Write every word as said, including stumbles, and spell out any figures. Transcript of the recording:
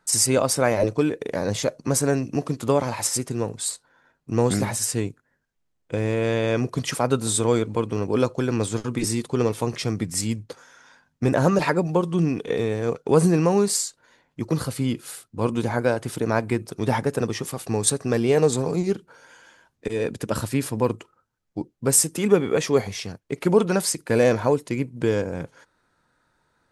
حساسية أسرع، يعني كل يعني ش... مثلا ممكن تدور على حساسية الماوس. الماوس له مم. حساسية. آه ممكن تشوف عدد الزراير برضو، أنا بقول لك كل ما الزرار بيزيد كل ما الفانكشن بتزيد. من أهم الحاجات برضو إن آه وزن الماوس يكون خفيف، برضو دي حاجة هتفرق معاك جدا، ودي حاجات أنا بشوفها في ماوسات مليانة زراير آه بتبقى خفيفة برضو. و- بس التقيل ما بيبقاش وحش. يعني الكيبورد نفس الكلام، حاول تجيب